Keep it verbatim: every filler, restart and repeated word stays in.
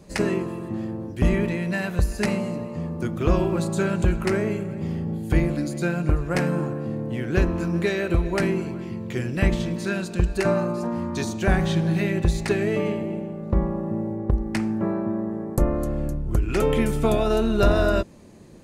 Beauty never seen, the glow has turned to grey. Feelings turn around, you let them get away. Connection turns to dust, distraction here to stay. We're looking for the love.